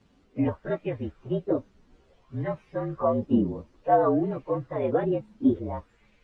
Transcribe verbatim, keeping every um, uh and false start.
Los propios distritos no son contiguos, cada uno consta de varias islas